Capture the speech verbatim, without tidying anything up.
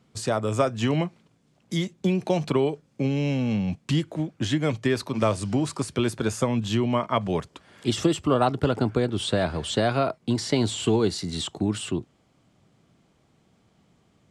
associadas a Dilma e encontrou um pico gigantesco das buscas pela expressão Dilma aborto. Isso foi explorado pela campanha do Serra. O Serra incensou esse discurso